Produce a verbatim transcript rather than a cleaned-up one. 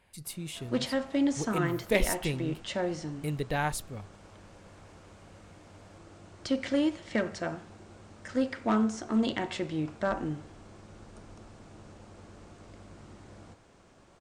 institutions which have been assigned the attribute chosen in the diaspora. To clear the filter, click once on the attribute button.